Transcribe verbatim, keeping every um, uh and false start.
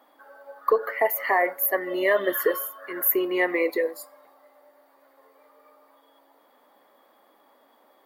Cook has had some near misses in senior majors.